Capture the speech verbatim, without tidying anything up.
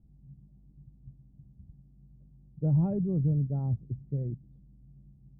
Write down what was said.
The hydrogen gas escaped.